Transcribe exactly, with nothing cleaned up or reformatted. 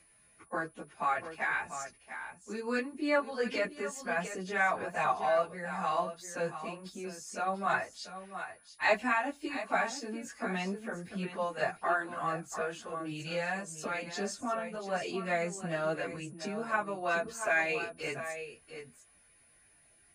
support the podcast. We wouldn't be able to get this message out without all of your help, so thank you so much. I've had a few questions come in from people that aren't on social media, so I just wanted to let you guys know that we do have a website. It's